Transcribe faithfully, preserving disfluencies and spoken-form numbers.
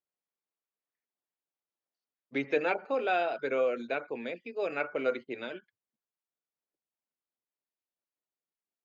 ¿Viste Narco? La, pero el Narco México o Narco el original.